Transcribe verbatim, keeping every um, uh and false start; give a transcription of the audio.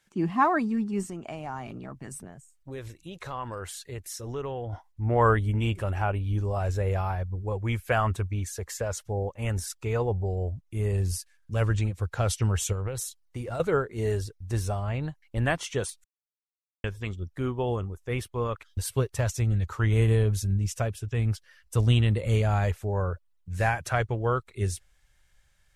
How are you using A I in your business? With e-commerce, it's a little more unique on how to utilize A I, but what we've found to be successful and scalable is leveraging it for customer service. The other is design, and that's just the things with Google and with Facebook, the split testing and the creatives and these types of things. To lean into A I for that type of work is